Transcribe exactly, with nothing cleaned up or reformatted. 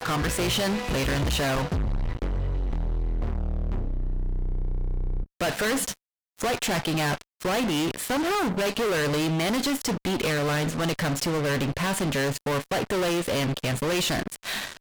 Conversation later in the show. But first, flight tracking app Flighty somehow regularly manages to beat airlines when it comes to alerting passengers for flight delays and cancellations.